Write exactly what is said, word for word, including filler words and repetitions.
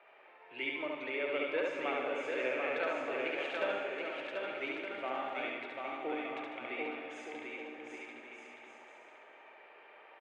Leben und Lehre des Mannes, der Vater und der Richter, Richter, Weg, Wahrheit, Wahrheit und Leben.